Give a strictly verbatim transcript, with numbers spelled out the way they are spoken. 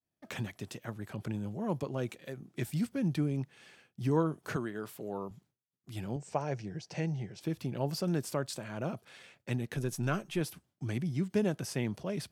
connected to every company in the world, but like if you've been doing your career for, you know, five years, ten years, fifteen, all of a sudden it starts to add up. And because it, it's not just maybe you've been at the same place,